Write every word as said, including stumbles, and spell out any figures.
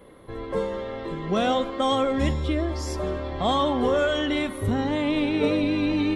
Wealth or riches or worldly fame,